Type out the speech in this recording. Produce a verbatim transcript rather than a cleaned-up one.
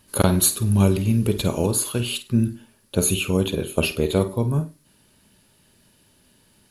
Kannst du Marleen bitte ausrichten, dass ich heute etwas später komme?